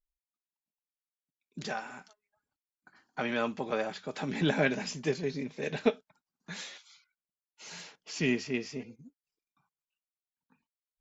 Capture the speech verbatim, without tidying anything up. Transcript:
Ya, a mí me da un poco de asco también, la verdad, si te soy sincero. Sí, sí, sí.